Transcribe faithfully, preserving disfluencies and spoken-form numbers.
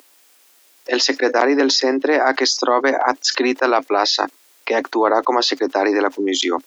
El secretari del centre a què es trobe adscrit a la plaça, que actuarà com a secretari de la comissió.